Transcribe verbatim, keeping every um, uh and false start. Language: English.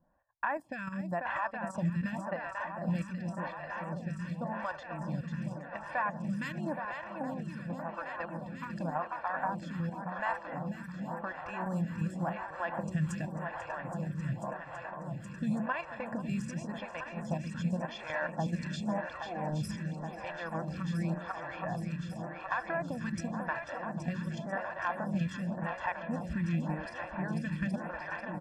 I found that having some methods to make decisions is so much easier. In fact, many of the tools that we talk about are actually methods for dealing with life, like a ten-step plan, for example. So you might think of these decision-making sessions that I share as additional tools in your recovery process. After I go into the methods, I will share an affirmation and a technique for you to use. Here's the kind of